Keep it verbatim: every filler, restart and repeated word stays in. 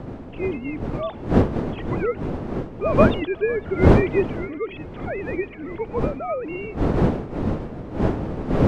이래서 그에게 주는 것이 타인에게 주는 것보다 나으니